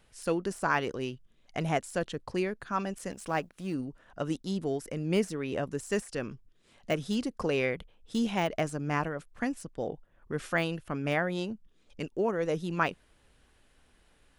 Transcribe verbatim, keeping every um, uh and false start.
so decidedly and had such a clear common sense-like view of the evils and misery of the system that he declared he had, as a matter of principle, refrained from marrying in order that he might